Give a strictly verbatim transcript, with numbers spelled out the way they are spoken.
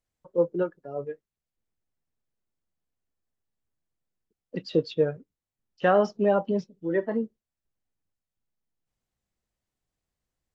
Popular किताब है। अच्छा अच्छा। क्या उसमें आपने इसे पूरे पढ़ी?